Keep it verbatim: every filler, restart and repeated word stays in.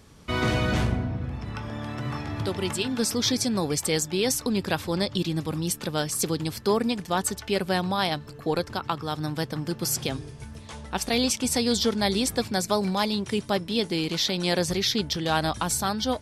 Добрый день, вы слушаете новости эс би эс, у микрофона Ирина Бурмистрова. Сегодня вторник, двадцать первое мая. Коротко о главном в этом выпуске. Австралийский союз журналистов назвал маленькой победой решение разрешить Джулиану Ассанжу